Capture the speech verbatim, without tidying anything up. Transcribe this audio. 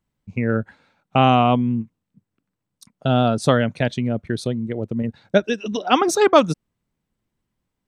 here. Um, uh, sorry, I'm catching up here so I can get what the main. I'm excited about this.